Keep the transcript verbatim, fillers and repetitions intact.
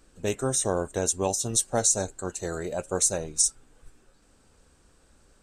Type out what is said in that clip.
Baker served as Wilson's press secretary at Versailles.